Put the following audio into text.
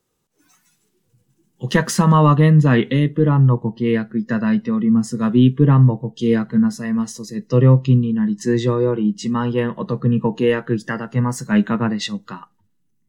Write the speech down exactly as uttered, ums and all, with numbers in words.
お客様は現在 A プランのご契約いただいておりますが B プランもご契約なさいますとセット料金になり通常よりいちまんえんお得にご契約いただけますがいかがでしょうか。